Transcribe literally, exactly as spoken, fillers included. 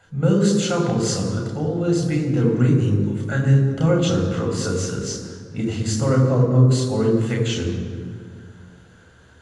Most troublesome had always been the reading of any torture processes in historical books or in fiction.